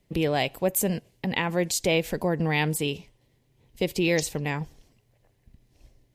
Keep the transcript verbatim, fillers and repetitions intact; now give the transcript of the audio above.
be like, what's an, an average day for Gordon Ramsay fifty years from now?